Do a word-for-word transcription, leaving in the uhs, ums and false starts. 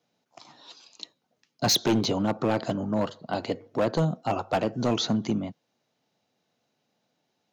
Es penja una placa en honor a aquest poeta a la paret del sentiment.